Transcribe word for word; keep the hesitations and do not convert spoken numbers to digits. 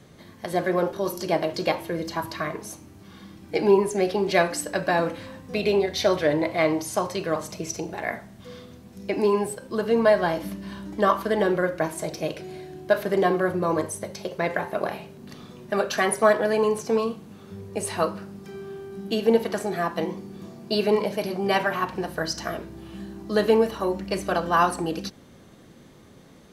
as everyone pulls together to get through the tough times. It means making jokes about beating your children and salty girls tasting better. It means living my life not for the number of breaths I take, but for the number of moments that take my breath away. And what transplant really means to me is hope. Even if it doesn't happen, even if it had never happened the first time, living with hope is what allows me to keep